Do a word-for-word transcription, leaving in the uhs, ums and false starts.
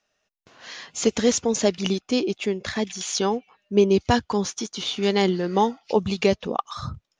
Cette responsabilité est une tradition mais n'est pas constitutionnellement obligatoire.